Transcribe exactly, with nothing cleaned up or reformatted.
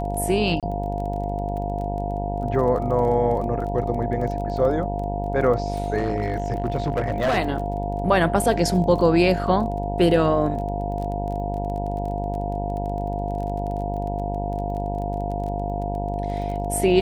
Sí. Yo no, no recuerdo muy bien ese episodio, pero se, se escucha súper genial. Bueno, bueno, pasa que es un poco viejo, pero... Sí,